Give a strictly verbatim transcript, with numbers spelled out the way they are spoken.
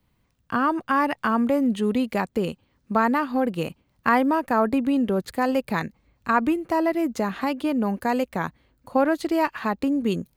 ᱟᱢ ᱟᱨ ᱟᱢᱨᱮᱱ ᱡᱩᱨᱤ ᱜᱟᱛᱮ ᱵᱟᱱᱟ ᱦᱚᱲᱜᱮ ᱟᱭᱢᱟ ᱠᱟᱹᱣᱰᱤ ᱵᱤᱱ ᱨᱳᱡᱜᱟᱨ ᱞᱮᱠᱷᱟᱱ, ᱟᱹᱵᱤᱱ ᱛᱟᱞᱟᱨᱮ ᱡᱟᱦᱟᱸᱭ ᱜᱮ ᱱᱚᱝᱠᱟ ᱞᱮᱠᱟ ᱠᱷᱚᱨᱚᱪ ᱨᱮᱭᱟᱜ ᱦᱟᱹᱴᱤᱧ ᱵᱤᱱ